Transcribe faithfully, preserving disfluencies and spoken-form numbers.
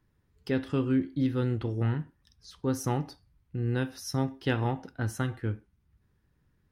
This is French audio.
quatre rue Yvonne Drouin, soixante, neuf cent quarante à Cinqueux